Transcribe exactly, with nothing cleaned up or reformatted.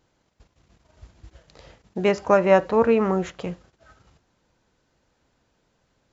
без клавиатуры и мышки